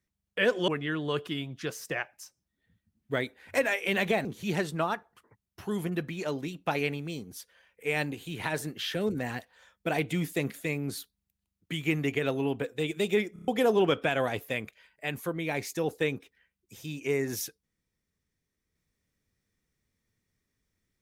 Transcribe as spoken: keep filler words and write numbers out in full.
it looks when you're looking just stats. Right. And, and again, he has not proven to be elite by any means, and he hasn't shown that, but I do think things begin to get a little bit, they, they get, will get a little bit better, I think. And for me, I still think he is